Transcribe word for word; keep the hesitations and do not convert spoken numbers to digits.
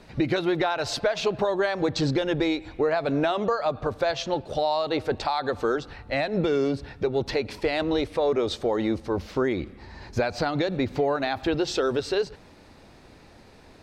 because we've got a special program which is going to be, we have a number of professional quality photographers and booths that will take family photos for you for free. Does that sound good? Before and after the services.